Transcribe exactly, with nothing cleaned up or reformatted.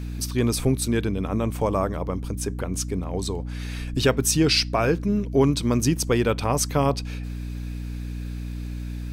Das funktioniert in den anderen Vorlagen aber im Prinzip ganz genauso. Ich habe jetzt hier Spalten und man sieht es bei jeder Taskcard,